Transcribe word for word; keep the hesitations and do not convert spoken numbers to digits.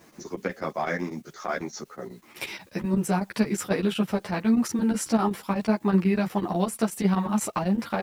unsere Bäckereien betreiben zu können. Nun sagt der israelische Verteidigungsminister am Freitag, man gehe davon aus, dass die Hamas allen drei